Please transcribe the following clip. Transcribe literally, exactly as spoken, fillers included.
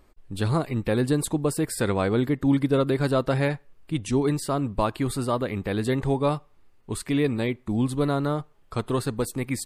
जहां इंटेलिजेंस को बस एक सर्वाइवल के टूल की तरह देखा जाता है कि जो इंसान बाकियों से ज्यादा इंटेलिजेंट होगा उसके लिए नए टूल्स बनाना, खतरों से बचने की